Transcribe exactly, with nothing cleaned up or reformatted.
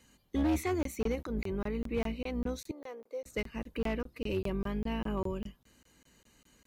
Luisa decide continuar el viaje no sin antes dejar claro que ella manda ahora.